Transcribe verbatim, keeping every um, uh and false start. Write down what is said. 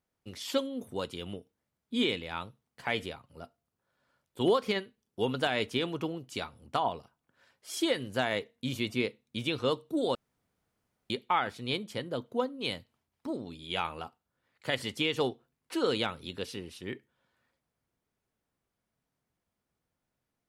生活节目叶良开讲了。昨天我们在节目中讲到了，现在医学界已经和过去二十年前的观念不一样了，开始接受这样一个事实：